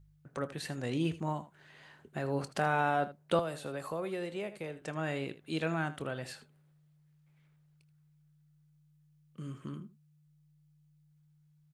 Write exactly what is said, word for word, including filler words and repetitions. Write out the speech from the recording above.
el propio senderismo, me gusta todo eso. De hobby yo diría que el tema de ir a la naturaleza. Ujú.